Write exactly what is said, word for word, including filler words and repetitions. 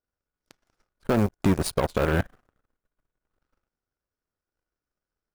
Let's go ahead and do the spell starter.